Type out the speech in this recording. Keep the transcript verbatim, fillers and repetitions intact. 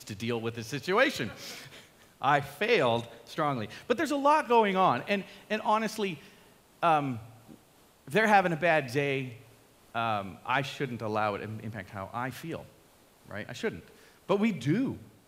to deal with the situation. I failed strongly. But there's a lot going on. And, and honestly, um, if they're having a bad day, um, I shouldn't allow it to impact how I feel, right? I shouldn't. But we do.